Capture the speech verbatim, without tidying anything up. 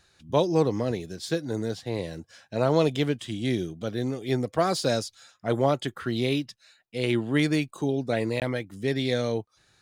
boatload of money that's sitting in this hand, and I want to give it to you. But in in the process, I want to create a really cool dynamic video